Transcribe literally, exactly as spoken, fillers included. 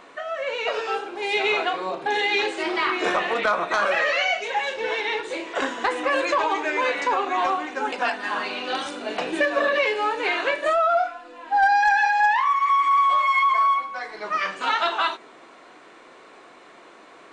La puta madre.